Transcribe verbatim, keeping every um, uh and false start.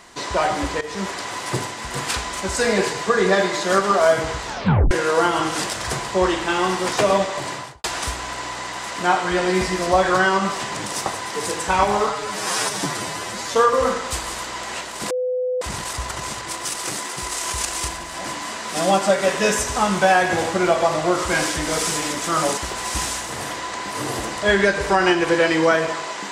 Documentation. This thing is a pretty heavy server. I've put it around forty pounds or so. Not real easy to lug around. It's a tower server. And once I get this unbagged, we'll put it up on the workbench and go through the internals. There you got the front end of it anyway.